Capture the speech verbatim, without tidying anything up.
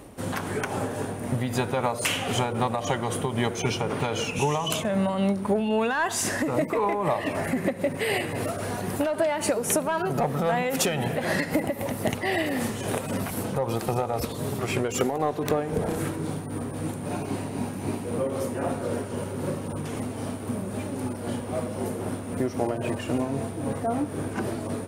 Widzę teraz, że do naszego studio przyszedł też Gulasz. Szymon Gumularz. Tak, Gulasz. No to ja się usuwam. Dobrze, w cień. Dobrze, to zaraz prosimy Szymona tutaj. Już momencik, Szymon.